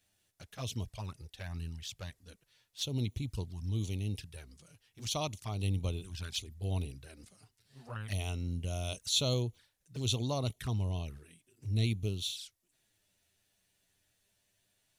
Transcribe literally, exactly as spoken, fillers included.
a cosmopolitan town in respect that so many people were moving into Denver. It was hard to find anybody that was actually born in Denver. Right. And uh, so there was a lot of camaraderie, neighbors.